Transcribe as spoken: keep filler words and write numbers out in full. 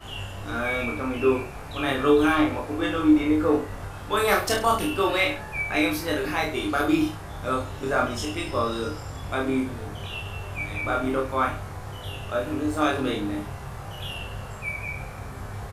Đấy, một trăm nghìn đô. Con này row hai mà không biết đâu đi đến hay không. Mỗi anh em chatbot thành công ấy, anh em sẽ nhận được hai tỷ Barbie. Ờ, bây giờ mình sẽ kích vào Barbie Barbie Dogecoin. Đấy, thì nó soi cho mình này.